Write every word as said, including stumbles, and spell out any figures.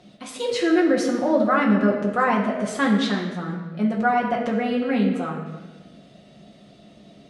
I seem to remember some old rhyme about the bride that the sun shines on, and the bride that the rain rains on.